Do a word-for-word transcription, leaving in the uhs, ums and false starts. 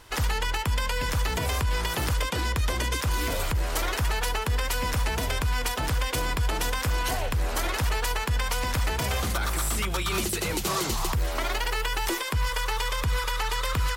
I can see where you need to improve.